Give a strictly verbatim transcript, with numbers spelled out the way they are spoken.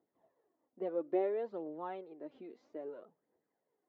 There were barrels of wine in the huge cellar.